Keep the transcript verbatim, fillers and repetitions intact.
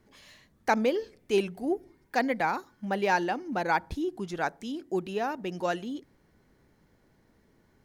Tamil, Telugu, Kannada, Malayalam, Marathi, Gujarati, Odia, Bengali